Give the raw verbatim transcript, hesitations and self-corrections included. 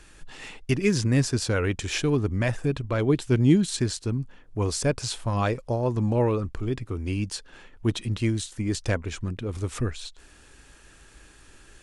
It is necessary to show the method by which the new system will satisfy all the moral and political needs which induced the establishment of the first.